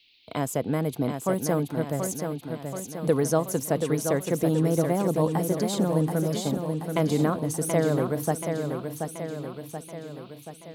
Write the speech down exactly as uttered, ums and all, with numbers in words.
asset management asset for its own purpose. Its own purpose. The results of such research are being made available as additional information and do not necessarily reflect